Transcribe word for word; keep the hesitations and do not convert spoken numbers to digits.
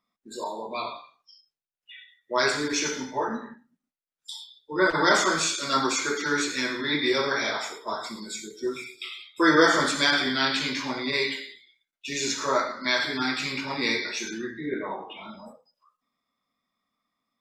is all about. Why is leadership important? We're going to reference a number of scriptures and read the other half, approximately the scriptures. For your reference, Matthew nineteen twenty-eight. Jesus Christ, Matthew nineteen twenty-eight. I should repeat it all the time. Right?